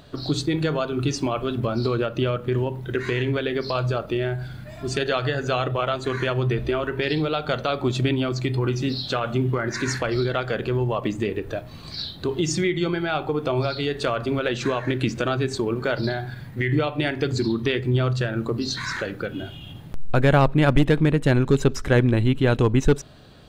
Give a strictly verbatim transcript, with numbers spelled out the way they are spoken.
तो कुछ दिन के बाद उनकी स्मार्ट वॉच बंद हो जाती है और फिर वो रिपेयरिंग वाले के पास जाते हैं, उसे जाके हज़ार बारह सौ रुपया वो देते हैं और रिपेयरिंग वाला करता कुछ भी नहीं है, उसकी थोड़ी सी चार्जिंग पॉइंट्स की सफाई वगैरह करके वो वापस दे देता है। तो इस वीडियो में मैं आपको बताऊंगा कि ये चार्जिंग वाला इशू आपने किस तरह से सोल्व करना है। वीडियो आपने अंत तक ज़रूर देखनी है और चैनल को भी सब्सक्राइब करना है। अगर आपने अभी तक मेरे चैनल को सब्सक्राइब नहीं किया तो अभी सब्सक्राइब